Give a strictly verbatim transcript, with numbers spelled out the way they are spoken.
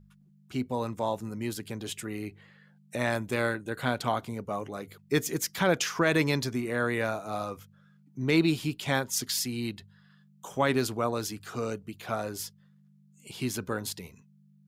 people involved in the music industry, and they're they're kind of talking about like it's it's kind of treading into the area of maybe he can't succeed quite as well as he could because he's a Bernstein.